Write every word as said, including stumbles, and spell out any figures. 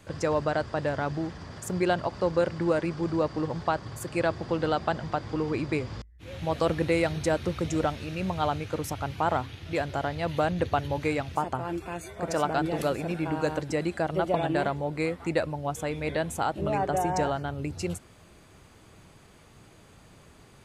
Jawa Barat pada Rabu, sembilan Oktober dua ribu dua puluh empat, sekira pukul delapan empat puluh W I B. Motor gede yang jatuh ke jurang ini mengalami kerusakan parah, diantaranya ban depan moge yang patah. Kecelakaan tunggal ini diduga terjadi karena pengendara moge tidak menguasai medan saat melintasi jalanan licin.